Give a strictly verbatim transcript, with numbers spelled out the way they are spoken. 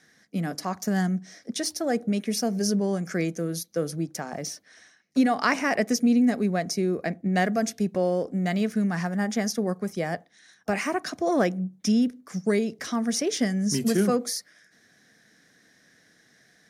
you know, talk to them, just to like make yourself visible and create those those weak ties. You know, I had at this meeting that we went to, I met a bunch of people, many of whom I haven't had a chance to work with yet, but I had a couple of like deep, great conversations with folks.